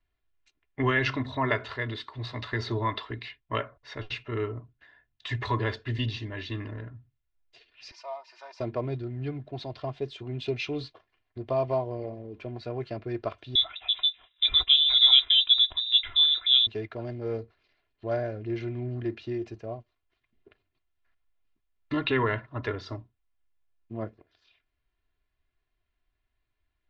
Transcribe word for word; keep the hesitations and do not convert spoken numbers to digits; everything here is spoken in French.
Ouais, je comprends l'attrait de se concentrer sur un truc. Ouais, ça je peux tu progresses plus vite, j'imagine, heu. C'est ça, c'est ça, et ça me permet de mieux me concentrer en fait sur une seule chose, de pas avoir, heu, tu vois, mon cerveau qui est un peu éparpillé, qui avait quand même, heu, ouais, les genoux, les pieds, et cetera. OK, ouais, intéressant. Ouais.